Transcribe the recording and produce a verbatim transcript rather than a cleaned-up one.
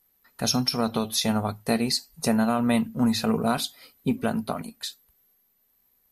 Que són sobretot cianobacteris, generalment unicel·lulars i planctònics.